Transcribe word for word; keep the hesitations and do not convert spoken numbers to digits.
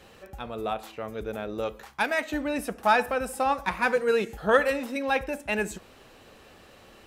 I'm a lot stronger than I look. I'm actually really surprised by this song. I haven't really heard anything like this, and it's